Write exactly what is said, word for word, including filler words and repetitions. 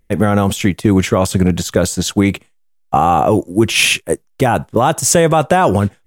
Nightmare on Elm Street two, which we're also going to discuss this week, uh, which, God, a lot to say about that one.